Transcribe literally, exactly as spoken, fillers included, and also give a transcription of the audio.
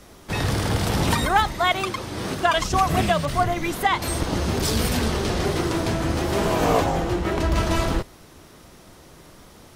You're up, Letty. You've got a short window before they reset.